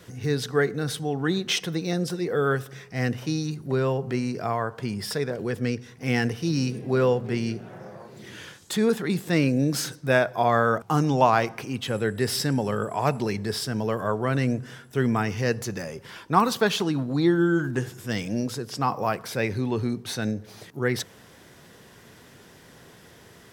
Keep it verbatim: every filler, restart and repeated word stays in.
His greatness will reach to the ends of the earth, and He will be our peace. Say that with me. And He will be. Two or three things that are unlike each other, dissimilar, oddly dissimilar, are running through my head today. Not especially weird things. It's not like, say, hula hoops and race.